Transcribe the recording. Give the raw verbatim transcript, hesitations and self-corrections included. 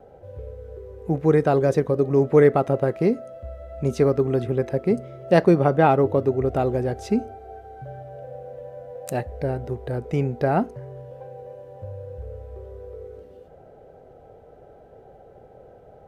উপরে তাল গাছের কতগুলো উপরে পাতা থাকে, নিচে কতগুলো ঝুলে থাকে। একইভাবে আরও কতগুলো তাল গাছ আঁকছি। একটা, দুটা, তিনটা,